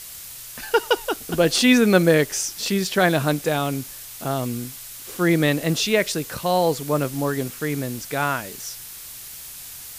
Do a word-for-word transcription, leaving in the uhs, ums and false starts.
But she's in the mix. She's trying to hunt down um, Freeman, and she actually calls one of Morgan Freeman's guys